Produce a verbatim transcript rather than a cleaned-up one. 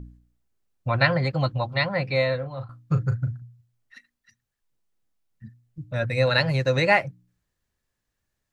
Màu nắng là chỉ có mực một nắng này kia đúng không? Ờ, tự nhiên màu nắng là như tôi biết ấy.